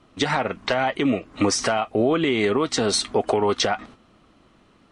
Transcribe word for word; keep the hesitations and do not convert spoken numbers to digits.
jihar ta Imo, Mister Wole Rochas Okorocha